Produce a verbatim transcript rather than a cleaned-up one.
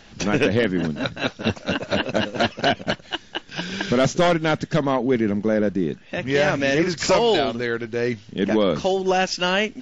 not the heavy one. But I started not to come out with it. I'm glad I did. Heck yeah, yeah man. It was cold down there today. It Got was cold last night.